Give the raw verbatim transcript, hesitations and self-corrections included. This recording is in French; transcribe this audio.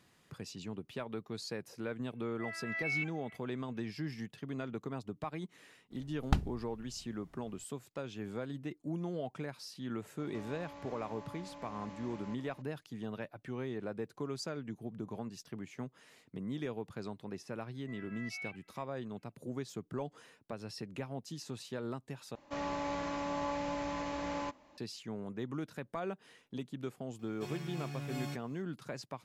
Précision de Pierre de Cossette. L'avenir de l'enseigne Casino entre les mains des juges du tribunal de commerce de Paris. Ils diront aujourd'hui si le plan de sauvetage est validé ou non. En clair, si le feu est vert pour la reprise par un duo de milliardaires qui viendrait apurer la dette colossale du groupe de grande distribution. Mais ni les représentants des salariés ni le ministère du Travail n'ont approuvé ce plan. Pas assez de garanties sociales. L'intersyndicale. Des Bleus très pâles. L'équipe de France de rugby n'a pas fait mieux qu'un nul. treize parties.